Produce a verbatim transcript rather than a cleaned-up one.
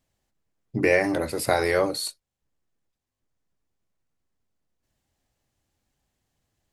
Bien, gracias a Dios.